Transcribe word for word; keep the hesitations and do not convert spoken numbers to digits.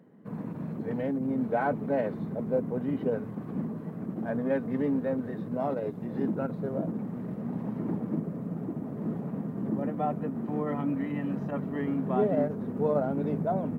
remaining in darkness of their position, and we are giving them this knowledge. This is not seva. What about the poor, hungry, and the suffering bodies? Yes, poor, hungry count.